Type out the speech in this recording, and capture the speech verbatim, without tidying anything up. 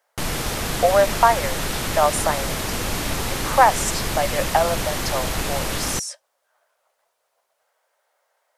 or fire fell silent, impressed by their elemental force.